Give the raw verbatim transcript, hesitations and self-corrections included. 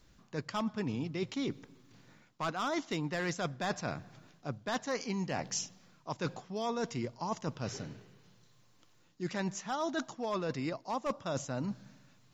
the company they keep. But I think there is a better, a better index of the quality of the person. You can tell the quality of a person